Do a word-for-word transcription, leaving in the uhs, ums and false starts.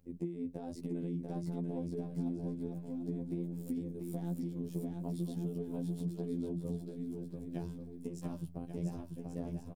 Det der er skænderi, der er kamp, det er en fin, færdig diskussion, og så smider du også fuldstændig lov. Ja, det er straffespark, det er straffespark.